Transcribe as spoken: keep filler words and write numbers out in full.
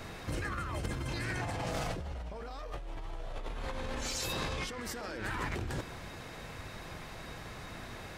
Hold up. Show me sign.